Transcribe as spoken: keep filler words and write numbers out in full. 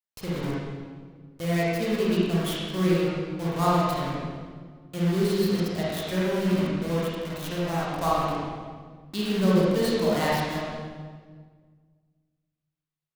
Their activity becomes free or voluntary and loses its externally enforced and servile quality, even though the physical aspect